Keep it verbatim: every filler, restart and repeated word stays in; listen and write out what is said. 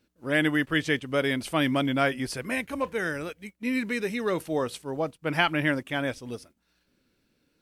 Randy, we appreciate you, buddy. And it's funny, Monday night you said, man, come up there. You need to be the hero for us for what's been happening here in the county. I said, listen,